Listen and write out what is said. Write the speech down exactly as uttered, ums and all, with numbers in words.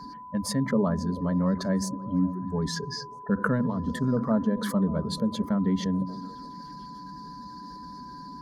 and centralizes minoritized youth voices. Her current longitudinal projects, funded by the Spencer Foundation,